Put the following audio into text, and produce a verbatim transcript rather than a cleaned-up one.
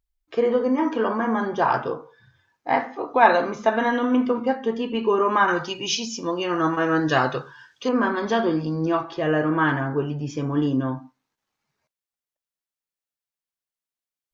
credo che neanche l'ho mai mangiato. Eh, guarda, mi sta venendo in mente un piatto tipico romano, tipicissimo, che io non ho mai mangiato. Tu hai mai mangiato gli gnocchi alla romana, quelli di semolino?